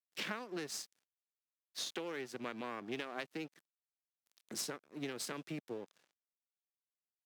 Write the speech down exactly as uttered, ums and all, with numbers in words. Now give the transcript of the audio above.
countless stories of my mom. You know, I think some, you know, some people,